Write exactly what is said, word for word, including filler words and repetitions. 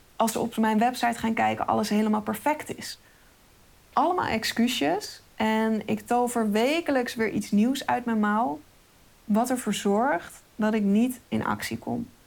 als we op mijn website gaan kijken, alles helemaal perfect is. Allemaal excuusjes. En ik tover wekelijks weer iets nieuws uit mijn mouw, wat ervoor zorgt dat ik niet in actie kom.